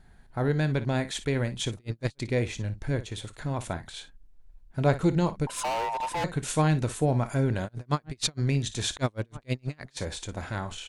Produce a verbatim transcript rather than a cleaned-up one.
I remembered my experience of the investigation and purchase of Carfax, and I could not but feel that if I could find the former owner, there might be some means discovered of gaining access to the house.